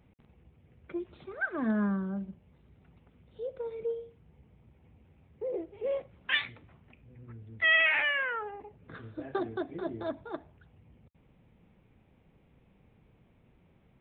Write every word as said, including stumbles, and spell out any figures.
Good job. Hey, buddy.